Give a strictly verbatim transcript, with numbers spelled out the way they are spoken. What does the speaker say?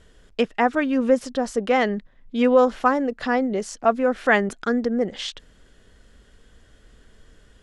If ever you visit us again, you will find the kindness of your friends undiminished.